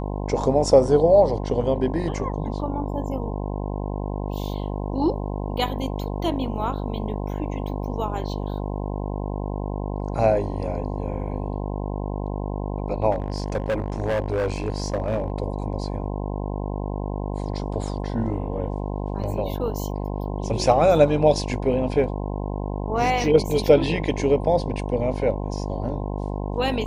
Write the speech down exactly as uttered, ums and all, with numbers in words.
Tu recommences à zéro ans, genre tu reviens bébé et tu Tu recommences. recommences à zéro. Ou garder toute ta mémoire, mais ne plus du tout pouvoir agir. Aïe, aïe, aïe. Bah non, si t'as pas le pouvoir de agir, ça sert à rien, autant recommencer. Hein. Foutu pour foutu, euh, ouais. Ah, Non, c'est non. chaud aussi de Ça me t'oublier sert à comme rien la ça. mémoire si tu peux rien faire. Juste Ouais, tu mais restes c'est chaud. nostalgique et tu repenses, mais tu peux rien faire. Ça sert à rien. Ouais, mais